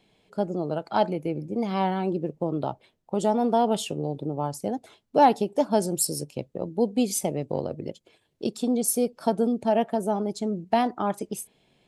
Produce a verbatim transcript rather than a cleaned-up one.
kadın olarak adledebildiğin herhangi bir konuda kocandan daha başarılı olduğunu varsayalım. Bu erkek de hazımsızlık yapıyor. Bu bir sebebi olabilir. İkincisi, kadın para kazandığı için ben artık